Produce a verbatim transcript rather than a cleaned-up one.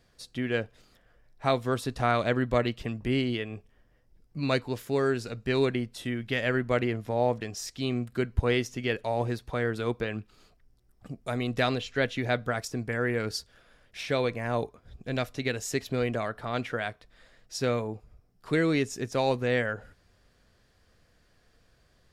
due to how versatile everybody can be, and Mike LaFleur's ability to get everybody involved and scheme good plays to get all his players open. I mean, down the stretch, you have Braxton Berrios showing out enough to get a six million dollars contract. So clearly it's it's all there.